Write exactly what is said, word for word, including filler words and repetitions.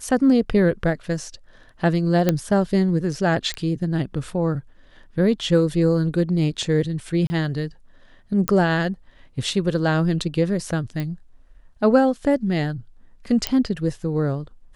suddenly appear at breakfast, having let himself in with his latchkey the night before, very jovial and good-natured and free-handed, and glad, if she would allow him to give her something, a well-fed man, contented with the world,